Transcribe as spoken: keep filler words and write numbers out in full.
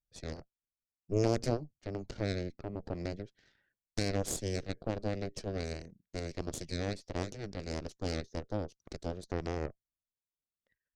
O sea, no yo, yo nunca como con ellos, pero sí recuerdo el hecho de, de que como si yo extraño en realidad los podía estar todos, porque todos estaban a-